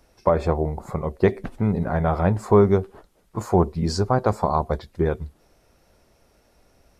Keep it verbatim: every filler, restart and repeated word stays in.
Speicherung von Objekten in einer Reihenfolge, bevor diese weiterverarbeitet werden.